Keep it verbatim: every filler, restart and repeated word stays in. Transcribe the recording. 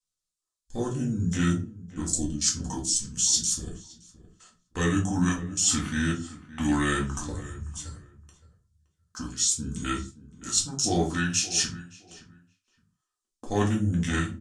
هانی میگه به خودش میگفت لوسیفر برای گروه موسیقی دوره کار میکرد. جویس میگه اسم واقعیش چی؟ پالی میگه